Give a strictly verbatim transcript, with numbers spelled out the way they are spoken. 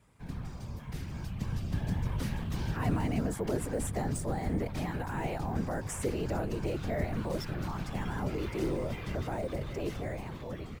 Hi, my name is Elizabeth Stensland, and I own Bark City Doggy Daycare in Bozeman, Montana. We do provide daycare and boarding.